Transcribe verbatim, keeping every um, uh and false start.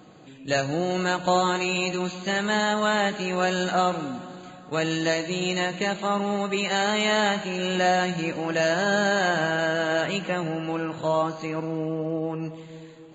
له مقاليد السماوات والأرض والذين كفروا بآيات الله أولئك هم الخاسرون